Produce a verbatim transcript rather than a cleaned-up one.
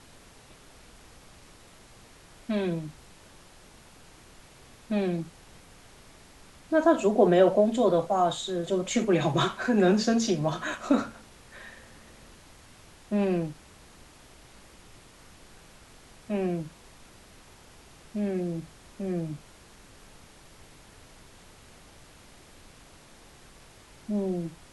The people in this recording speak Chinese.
嗯嗯，那他如果没有工作的话，是就去不了吗？能申请吗？嗯嗯嗯嗯嗯